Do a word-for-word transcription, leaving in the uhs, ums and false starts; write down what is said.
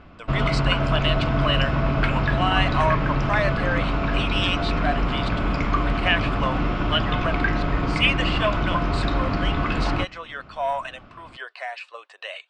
the real estate financial planner, to apply our proprietary eighty-eight strategies to improve cash flow on your rentals. See the show notes for a link to schedule your call and improve your cash flow today.